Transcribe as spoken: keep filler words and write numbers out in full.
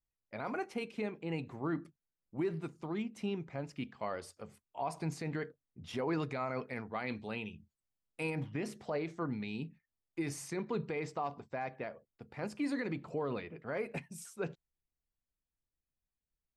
And I'm going to take him in a group with the three-team Penske cars of Austin Cindric, Joey Logano, and Ryan Blaney. And this play for me is simply based off the fact that the Penskes are going to be correlated, right?